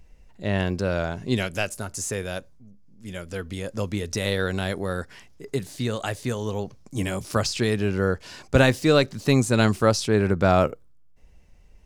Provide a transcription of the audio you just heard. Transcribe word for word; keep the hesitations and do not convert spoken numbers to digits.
And, uh, you know, that's not to say that, you know, there be a, there'll be a day or a night where it feel, I feel a little, you know, frustrated or, but I feel like the things that I'm frustrated about